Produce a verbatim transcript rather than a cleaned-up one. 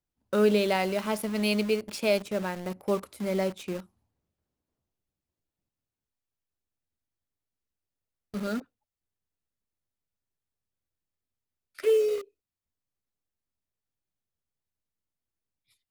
Öyle ilerliyor. Her seferinde yeni bir şey açıyor bende. Korku tüneli açıyor. Hı hı.